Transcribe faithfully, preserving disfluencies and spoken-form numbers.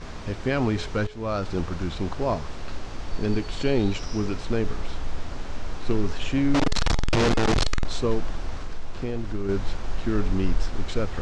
A family specialized in producing cloth and exchanged with its neighbors. So with shoes, candles, soap, canned goods, cured meats, et cetera.